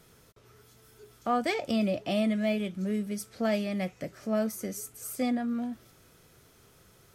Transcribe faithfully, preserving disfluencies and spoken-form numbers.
Are there any animated movies playing at the closest cinema?